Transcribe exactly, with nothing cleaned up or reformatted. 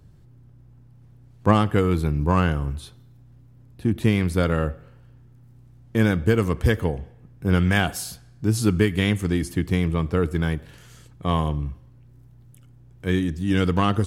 Broncos and Browns, two teams that are in a bit of a pickle, in a mess. This is a big game for these two teams on Thursday night. Um, you know, the Broncos